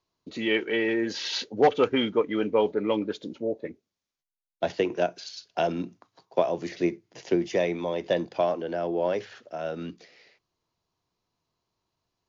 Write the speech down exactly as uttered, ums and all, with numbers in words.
to you is, what or who got you involved in long distance walking? I think that's um, quite obviously through Jane, my then partner, now wife. Um,